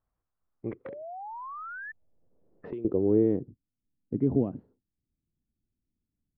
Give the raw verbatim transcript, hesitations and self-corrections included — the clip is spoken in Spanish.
Cinco, muy bien. ¿De qué jugás?